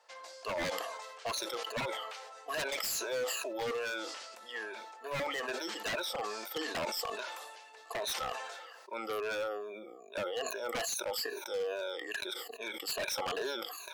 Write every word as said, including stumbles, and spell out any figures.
Dag har sitt uppdrag. Och Henriks eh, får eh, ju, hon lever vidare som frilansande konstnär under eh, jag vet inte, en resten av sitt eh, yrkes, yrkesverksamma liv.